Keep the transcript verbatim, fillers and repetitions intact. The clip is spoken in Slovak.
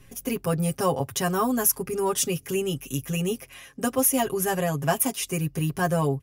tri podnetov občanov na skupinu očných kliník i kliník doposiaľ uzavrel dvadsaťštyri prípadov.